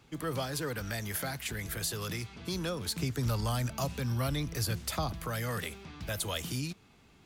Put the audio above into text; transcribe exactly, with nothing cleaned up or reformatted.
Supervisor at a manufacturing facility, he knows keeping the line up and running is a top priority. That's why he